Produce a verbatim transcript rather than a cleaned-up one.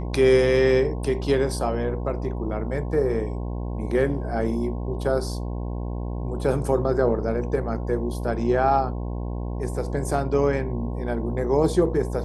¿Qué, qué quieres saber particularmente, Miguel? Hay muchas, muchas formas de abordar el tema. ¿Te gustaría, estás pensando en, en algún negocio? ¿Estás